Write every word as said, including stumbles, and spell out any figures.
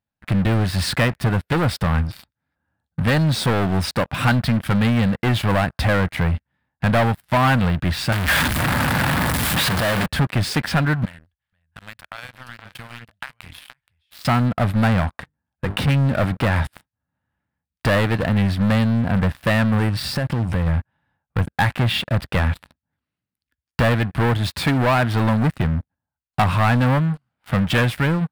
can do is escape to the Philistines. Then Saul will stop hunting for me in Israelite territory, and I will finally be safe." So David took his six hundred men and went over and joined Achish, son of Maoch, the king of Gath. David and his men and their families settled there with Achish at Gath. David brought his two wives along with him, Ahinoam from Jezreel